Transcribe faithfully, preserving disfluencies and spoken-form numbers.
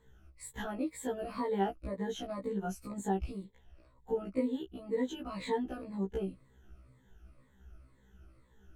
स्थानिक संग्रहालयात प्रदर्शनातील वस्तूंसाठी कोणतेही इंग्रजी भाषांतर नव्हते.